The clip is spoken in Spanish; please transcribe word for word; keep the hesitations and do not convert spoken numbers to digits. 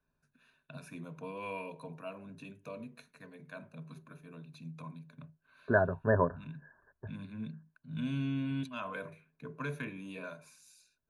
Así me puedo comprar un gin tonic que me encanta, pues prefiero el gin tonic, ¿no? Claro, mejor. Mm, ujú. Mm, a ver, ¿qué preferirías?